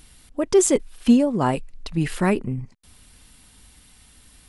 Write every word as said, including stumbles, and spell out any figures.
What does it feel like to be frightened?